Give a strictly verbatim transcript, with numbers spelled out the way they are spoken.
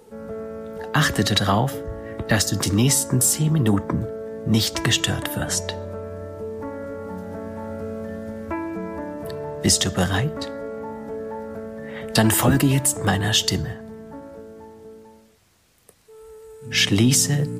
Achte darauf, dass du die nächsten zehn Minuten nicht gestört wirst. Bist du bereit? Dann folge jetzt meiner Stimme. Schließe